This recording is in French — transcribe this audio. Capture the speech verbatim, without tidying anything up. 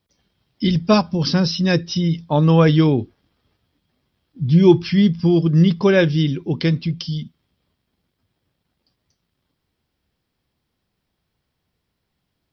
Il part pour Cincinnati en Ohio du au puis pour Nicholasville au Kentucky.